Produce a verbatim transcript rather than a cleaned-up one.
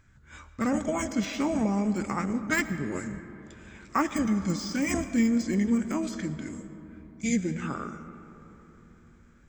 But I'm going to show Mom that I'm a big boy. I can do the same things anyone else can do, even her.